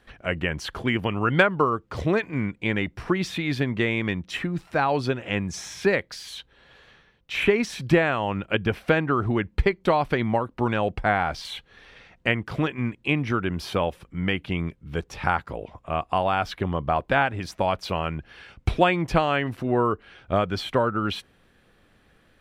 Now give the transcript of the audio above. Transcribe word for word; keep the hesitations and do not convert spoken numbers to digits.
against Cleveland. Remember, Clinton in a preseason game in two thousand six chased down a defender who had picked off a Mark Brunell pass, and Clinton injured himself making the tackle. Uh, I'll ask him about that, his thoughts on playing time for uh, the starters.